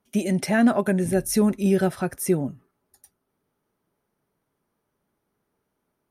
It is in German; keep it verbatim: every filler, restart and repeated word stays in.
Die interne Organisation Ihrer Fraktion.